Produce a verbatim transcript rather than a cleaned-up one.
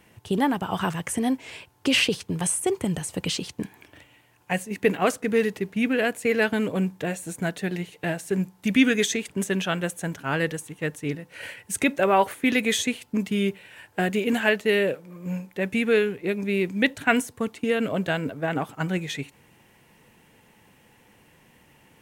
Kindern, aber auch Erwachsenen Geschichten. Was sind denn das für Geschichten? Also ich bin ausgebildete Bibelerzählerin und das ist natürlich, äh, sind, die Bibelgeschichten sind schon das Zentrale, das ich erzähle. Es gibt aber auch viele Geschichten, die äh, die Inhalte der Bibel irgendwie mittransportieren und dann werden auch andere Geschichten.